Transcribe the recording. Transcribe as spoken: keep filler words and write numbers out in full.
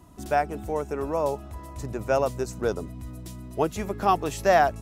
back and forth in a row to develop this rhythm. Once you've accomplished that,